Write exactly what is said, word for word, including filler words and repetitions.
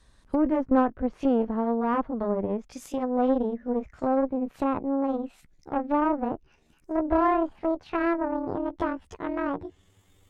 Who does not perceive how laughable it is to see a lady who is clothed in satin lace or velvet laboriously traveling in the dust or mud?